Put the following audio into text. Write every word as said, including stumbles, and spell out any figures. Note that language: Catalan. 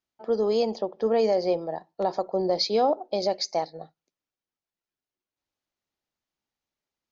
produir entre octubre i desembre, la fecundació és externa.